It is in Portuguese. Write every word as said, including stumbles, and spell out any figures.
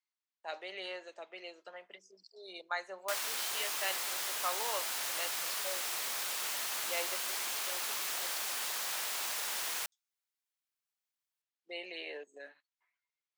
Tá beleza, tá beleza. Eu também preciso ir, mas eu vou assistir a série que você falou, o décimo ponto, e aí depois eu... Beleza.